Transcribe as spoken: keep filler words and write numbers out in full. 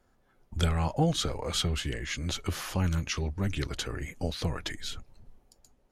There are also associations of financial regulatory authorities.